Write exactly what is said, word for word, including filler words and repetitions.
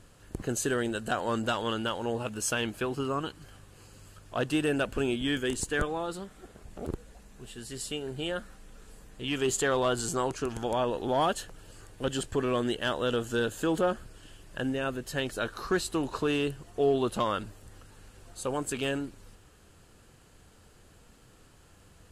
considering that that one, that one and that one all have the same filters on it. I did end up putting a U V sterilizer, which is this thing in here. A U V sterilizer is an ultraviolet light. I just put it on the outlet of the filter, and now the tanks are crystal clear all the time. So once again,